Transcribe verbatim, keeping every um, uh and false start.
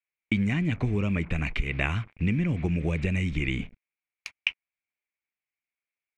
inyanya kũhũra maita na kenda nĩ mĩrongo mũgwanja na igĩrĩ.